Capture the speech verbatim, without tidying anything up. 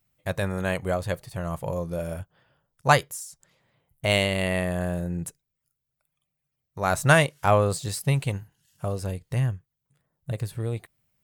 At the end of the night, we also have to turn off all the lights. And last night, I was just thinking, I was like, damn, like it's really